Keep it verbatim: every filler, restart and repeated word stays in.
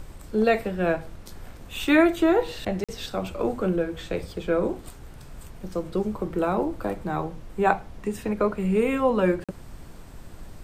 lekkere shirtjes. En dit is trouwens ook een leuk setje zo. Met dat donkerblauw. Kijk nou. Ja, dit vind ik ook heel leuk.